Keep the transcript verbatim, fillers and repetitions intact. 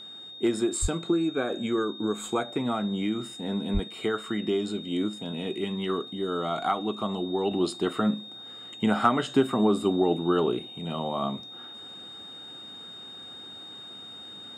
Is it simply that you're reflecting on youth and in, in the carefree days of youth, and in your your uh, outlook on the world was different? You know, how much different was the world really? You know, um,